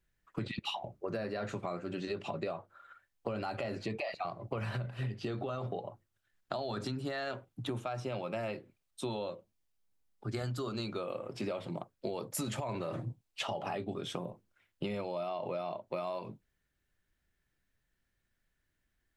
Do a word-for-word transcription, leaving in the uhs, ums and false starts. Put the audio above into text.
会直接跑。我在家厨房的时候就直接跑掉，或者拿盖子直接盖上，或者直接关火。然后我今天就发现我在做，我今天做那个这叫什么？我自创的炒排骨的时候，因为我要我要我要